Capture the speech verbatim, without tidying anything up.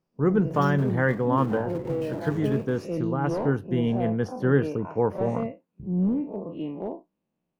Reuben Fine and Harry Golombek attributed this to Lasker's being in mysteriously poor form.